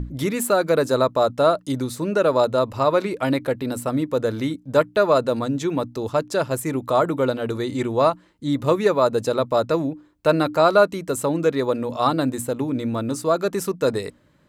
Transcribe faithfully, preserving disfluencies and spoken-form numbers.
ಗಿರಿಸಾಗರ ಜಲಪಾತ, ಇದು ಸುಂದರವಾದ ಭಾವಲಿ ಅಣೆಕಟ್ಟಿನ ಸಮೀಪದಲ್ಲಿ ದಟ್ಟವಾದ ಮಂಜು ಮತ್ತು ಹಚ್ಚ ಹಸಿರು ಕಾಡುಗಳ ನಡುವೆ ಇರುವ ಈ ಭವ್ಯವಾದ ಜಲಪಾತವು ತನ್ನ ಕಾಲಾತೀತ ಸೌಂದರ್ಯವನ್ನು ಆನಂದಿಸಲು ನಿಮ್ಮನ್ನು ಸ್ವಾಗತಿಸುತ್ತದೆ.